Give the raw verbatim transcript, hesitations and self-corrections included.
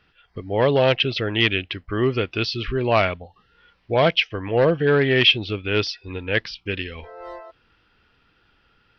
but more launches are needed to prove that this is reliable. Watch for more variations of this in the next video.